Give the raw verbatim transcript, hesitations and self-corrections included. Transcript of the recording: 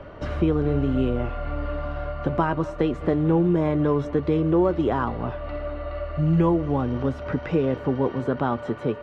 feeling in the air. The Bible states that no man knows the day nor the hour. No one was prepared for what was about to take